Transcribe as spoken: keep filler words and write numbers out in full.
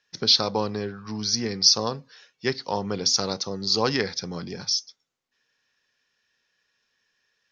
نسبت شبانه روزی انسان یک عامل سرطانزای احتمالی است.